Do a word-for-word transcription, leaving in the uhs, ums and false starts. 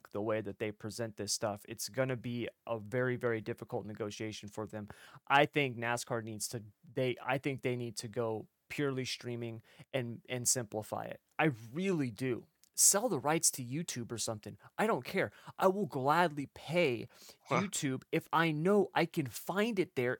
the way that they present this stuff, it's going to be a very, very difficult negotiation for them. I think NASCAR needs to, they, I think they need to go purely streaming and, and simplify it. I really do. Sell the rights to YouTube or something. I don't care. I will gladly pay huh. YouTube if I know I can find it there